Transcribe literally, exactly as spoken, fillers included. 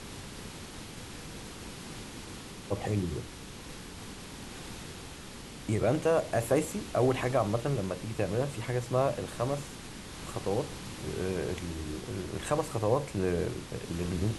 طب حلو ده. يبقى انت اساسي اول حاجه عامه لما تيجي تعملها في حاجه اسمها الخمس خطوات. آه، ال- ال- الخمس خطوات ل- لل-